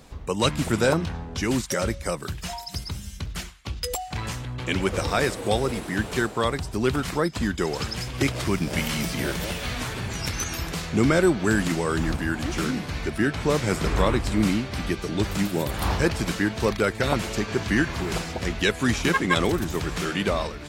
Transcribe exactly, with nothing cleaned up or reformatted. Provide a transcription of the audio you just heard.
But lucky for them, Joe's got it covered. And with the highest quality beard care products delivered right to your door, it couldn't be easier. No matter where you are in your bearded journey, the Beard Club has the products you need to get the look you want. Head to the beard club dot com to take the beard quiz and get free shipping on orders over thirty dollars.